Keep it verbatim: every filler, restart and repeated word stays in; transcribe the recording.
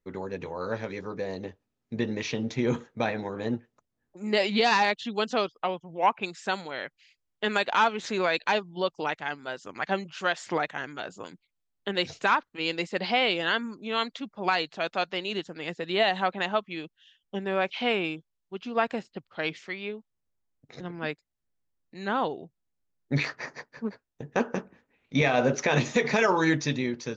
door to door? Have you ever been been missioned to by a Mormon? No, yeah, I actually once I was I was walking somewhere and like obviously like I look like I'm Muslim, like I'm dressed like I'm Muslim. And they stopped me and they said, "Hey," and I'm you know, I'm too polite, so I thought they needed something. I said, "Yeah, how can I help you?" And they're like, "Hey, would you like us to pray for you?" And I'm like, "No." Yeah, that's kind of kind of rude to do to